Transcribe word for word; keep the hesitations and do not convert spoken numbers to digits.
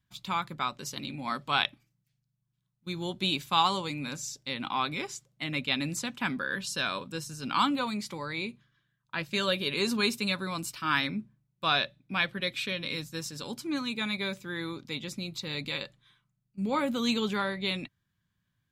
to talk about this anymore, but we will be following this in August and again in September. So this is an ongoing story. I feel like it is wasting everyone's time, but my prediction is this is ultimately going to go through. They just need to get more of the legal jargon